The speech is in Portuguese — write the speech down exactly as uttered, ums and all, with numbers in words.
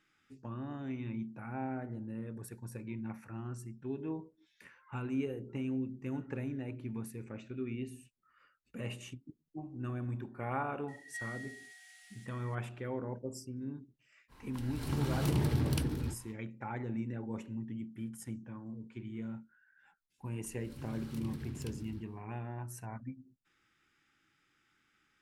Espanha, Itália, né? Você consegue ir na França e tudo. Ali é- tem um, tem um trem, né, que você faz tudo isso pertinho, não é muito caro, sabe? Então eu acho que a Europa, assim, tem muitos lugares para você conhecer. A Itália ali, né? Eu gosto muito de pizza, então eu queria conhecer a Itália, comer uma pizzazinha de lá, sabe?